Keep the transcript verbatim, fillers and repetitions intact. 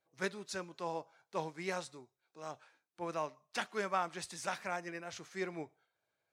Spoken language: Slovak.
vedúcemu toho, toho výjazdu. Povedal, povedal, ďakujem vám, že ste zachránili našu firmu.